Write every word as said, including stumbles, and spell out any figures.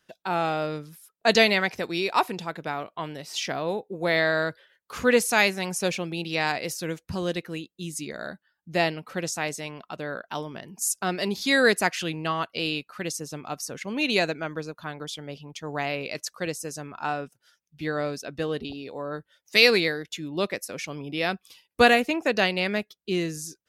of a dynamic that we often talk about on this show, where criticizing social media is sort of politically easier than criticizing other elements. Um, and here it's actually not a criticism of social media that members of Congress are making to Wray. It's criticism of Bureau's ability or failure to look at social media. But I think the dynamic is